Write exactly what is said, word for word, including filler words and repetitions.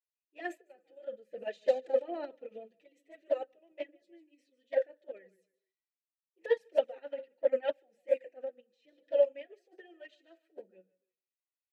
E a assinatura do Sebastião estava lá, provando que ele esteve lá pelo menos no início do dia quatorze. Então eles provavam que o Coronel Fonseca estava mentindo pelo menos sobre a noite da fuga.